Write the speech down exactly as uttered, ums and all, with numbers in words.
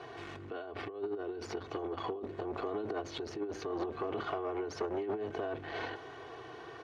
به افراد در استخدام خود امکان دسترسی به سازوکار خبررسانی بهتر